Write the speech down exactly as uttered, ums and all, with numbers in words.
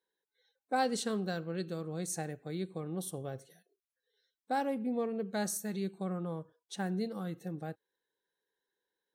بعدش هم درباره داروهای سرپایی کرونا صحبت کردیم. برای بیماران بستری کرونا چندین آیتم و